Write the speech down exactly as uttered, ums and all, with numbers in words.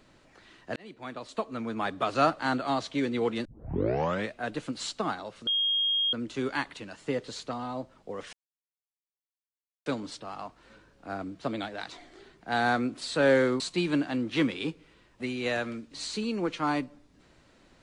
At any point, I'll stop them with my buzzer and ask you in the audience a different style for them to act in, a theatre style or a film style, um, something like that. Um, so, Stephen and Jimmy, the um, scene which I